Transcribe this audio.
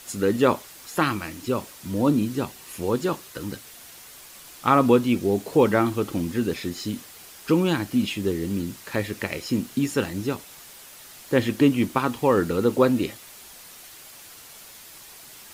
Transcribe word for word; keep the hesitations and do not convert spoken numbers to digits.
指的教、萨满教、摩尼教、佛教等等。阿拉伯帝国扩张和统治的时期，中亚地区的人民开始改信伊斯兰教，但是根据巴托尔德的观点，